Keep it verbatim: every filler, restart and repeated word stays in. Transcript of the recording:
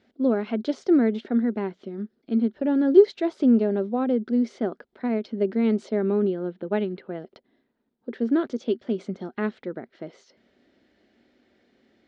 Laura had just emerged from her bathroom, and had put on a loose dressing gown of wadded blue silk prior to the grand ceremonial of the wedding toilet, which was not to take place until after breakfast.